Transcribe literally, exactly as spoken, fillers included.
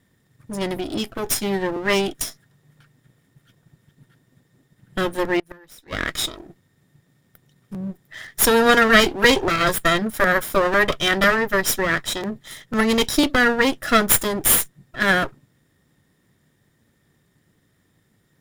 is going to be equal to the rate of the reverse reaction. So we want to write rate laws then for our forward and our reverse reaction. And we're going to keep our rate constants uh,